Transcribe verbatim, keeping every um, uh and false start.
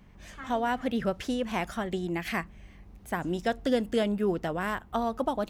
เพราะว่าพอดีว่าพี่แพ้คอลีนนะคะสามีก็เตือนเตือนอยู่แต่ว่าอ๋อก็บอกว่า